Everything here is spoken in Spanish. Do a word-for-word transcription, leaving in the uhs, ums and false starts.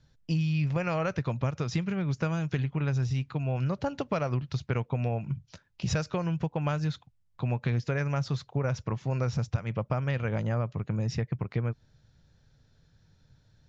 Y bueno, ahora te comparto, siempre me gustaban películas así como, no tanto para adultos, pero como quizás con un poco más de, oscu- como que historias más oscuras, profundas. Hasta mi papá me regañaba porque me decía que por qué me